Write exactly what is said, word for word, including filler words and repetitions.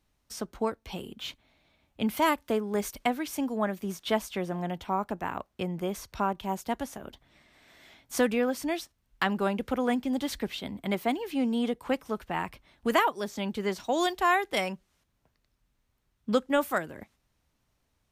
support page. In fact, they list every single one of these gestures I'm going to talk about in this podcast episode. So, dear listeners, I'm going to put a link in the description, and if any of you need a quick look back without listening to this whole entire thing, look no further.